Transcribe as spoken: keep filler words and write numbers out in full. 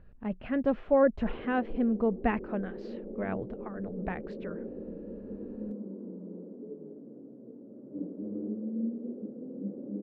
"I can't afford to have him go back on us," growled Arnold Baxter.